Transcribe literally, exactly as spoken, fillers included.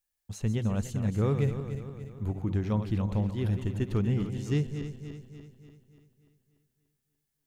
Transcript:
enseignait dans la synagogue. Beaucoup de gens qui l'entendirent étaient étonnés et disaient